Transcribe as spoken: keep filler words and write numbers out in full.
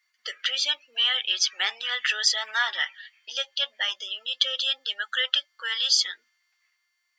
The present mayor is Manuel Rosa Nara, elected by the Unitarian Democratic Coalition.